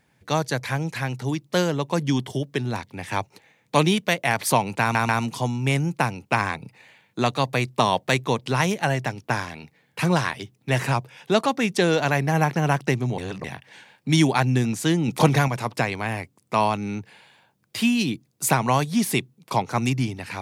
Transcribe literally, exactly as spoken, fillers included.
ก็จะทั้งทาง Twitter แล้วก็ YouTube เป็นหลักนะครับตอนนี้ไปแอบส่องตามตามคอมเมนต์ต่างๆแล้วก็ไปตอบไปกดไลค์อะไรต่างๆทั้งหลายนะครับแล้วก็ไปเจออะไรน่ารักน่ารักเต็มไปหมดเลยเนี่ยมีอยู่อันนึงซึ่งค่อนข้างประทับใจมากตอนที่สามร้อยยี่สิบของคำนี้ดีนะครับ